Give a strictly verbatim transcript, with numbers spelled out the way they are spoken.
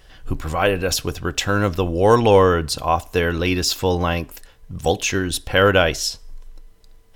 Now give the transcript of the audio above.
who provided us with Return of the Warlords off their latest full-length Vulture's Paradise.